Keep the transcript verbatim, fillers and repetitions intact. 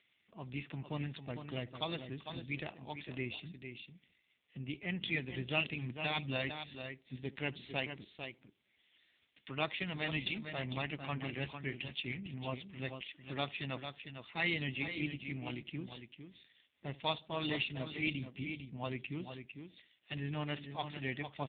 of these components by glycolysis and beta oxidation, and the entry of the resulting metabolites into the Krebs cycle. The production of energy by mitochondrial respiratory chain involves production of high-energy A D P molecules by phosphorylation of A D P molecules and is known as oxidative